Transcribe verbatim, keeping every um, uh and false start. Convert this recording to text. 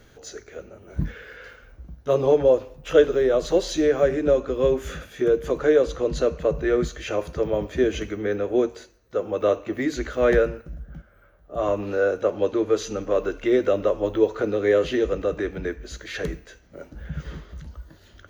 ze können. Dann haben wir Trader Associé hingerufen für das Verkehrskonzept, das die ausgeschafft haben am vierten Gemeinderat, dass wir das gewiesen kriegen, und äh, dass wir da wissen, was das geht, und dass wir durch können reagieren, dass eben etwas geschieht.